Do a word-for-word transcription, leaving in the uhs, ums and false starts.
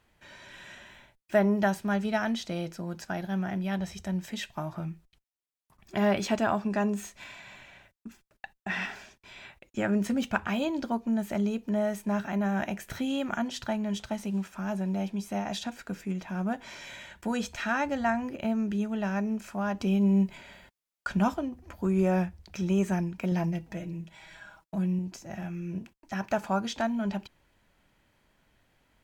wenn das mal wieder ansteht, so zwei, dreimal im Jahr, dass ich dann Fisch brauche. Äh, ich hatte auch ein ganz, äh, ja, ein ziemlich beeindruckendes Erlebnis nach einer extrem anstrengenden, stressigen Phase, in der ich mich sehr erschöpft gefühlt habe, wo ich tagelang im Bioladen vor den Knochenbrühe-Gläsern gelandet bin. Und ähm, habe davor gestanden und habe